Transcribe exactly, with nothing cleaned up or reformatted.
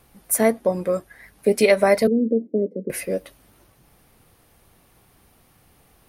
Zeitbombe: Wird die Erweiterung doch weitergeführt?